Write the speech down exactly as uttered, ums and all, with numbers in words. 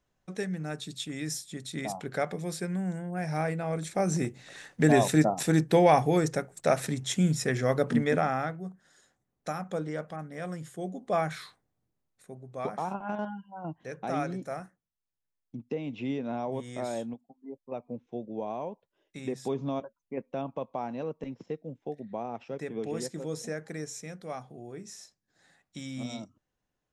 Vou terminar de te, de te Tá. explicar para você não, não errar aí na hora de fazer. Beleza, Não, fri- tá. fritou o arroz, tá, tá fritinho, você joga a primeira Uhum. água, tapa ali a panela em fogo baixo. Fogo baixo, Ah, detalhe, aí tá? entendi. Na outra, ah, é Isso, no começo lá com fogo alto, isso. depois na hora que você tampa a panela tem que ser com fogo baixo. Olha pra você ver, eu já Depois ia que fazer. você acrescenta o arroz Ah,